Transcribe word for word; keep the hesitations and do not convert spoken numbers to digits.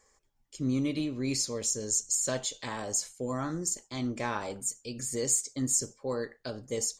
Community resources such as forums and guides exist in support of this